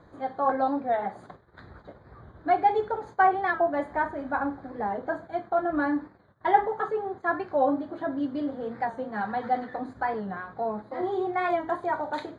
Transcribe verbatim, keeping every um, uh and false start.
Ito, long dress. May ganitong style na ako guys, kaso iba ang kulay. Tapos ito naman, alam ko kasing sabi ko, hindi ko siya bibilhin kasi nga may ganitong style na ako. So, nangihinayang kasi ako kasi